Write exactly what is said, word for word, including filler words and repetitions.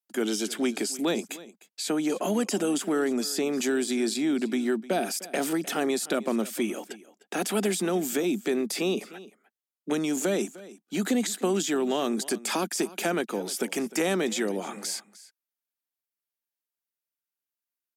good as its weakest link. So you owe it to those wearing the same jersey as you to be your best every time you step on the field. That's why there's no vape in team. When you vape, you can expose your lungs to toxic chemicals that can damage your lungs.